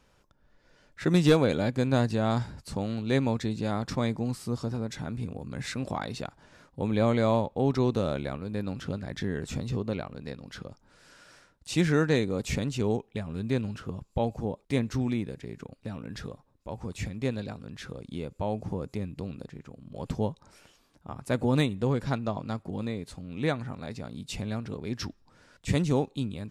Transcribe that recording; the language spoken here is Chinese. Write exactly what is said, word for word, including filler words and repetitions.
视频结尾来跟大家从 Lemo 这家创业公司和它的产品我们升华一下，我们聊聊欧洲的两轮电动车乃至全球的两轮电动车。其实这个全球两轮电动车包括电助力的这种两轮车，包括全电的两轮车，也包括电动的这种摩托啊，在国内你都会看到。那国内从量上来讲以前两者为主，全球一年